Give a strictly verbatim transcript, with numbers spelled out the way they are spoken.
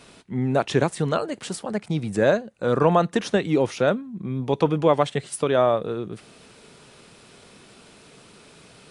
Znaczy racjonalnych przesłanek nie widzę. Romantyczne i owszem, bo to by była właśnie historia